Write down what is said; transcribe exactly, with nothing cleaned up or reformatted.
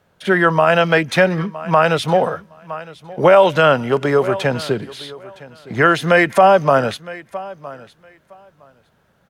Sir, your mina made ten minas more. Well done, you'll be over ten cities. Yours made five minas.